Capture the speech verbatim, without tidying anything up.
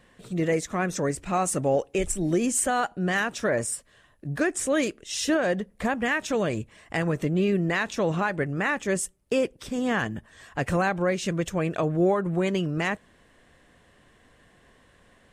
Making today's crime stories possible, it's Leesa Mattress. Good sleep should come naturally, and with the new natural hybrid mattress, it can. A collaboration between award-winning mattress